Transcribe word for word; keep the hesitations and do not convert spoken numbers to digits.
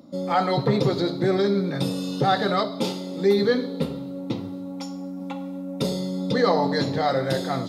I know people is building and packing up, leaving. We all get tired of that kind of